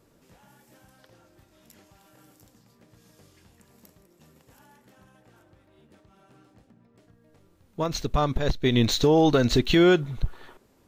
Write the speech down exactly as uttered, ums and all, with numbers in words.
Once the pump has been installed and secured,